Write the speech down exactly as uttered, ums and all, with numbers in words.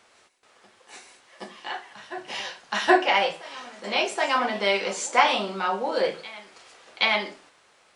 Okay, the next thing I'm going to do is stain my wood. And